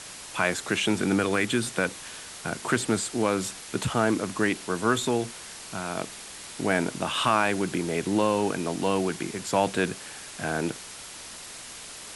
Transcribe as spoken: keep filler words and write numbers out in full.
pious Christians in the Middle Ages that uh, Christmas was the time of great reversal, uh, when the high would be made low and the low would be exalted, and